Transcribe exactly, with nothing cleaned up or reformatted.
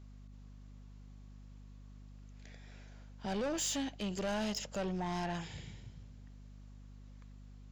алеша играет в кальмара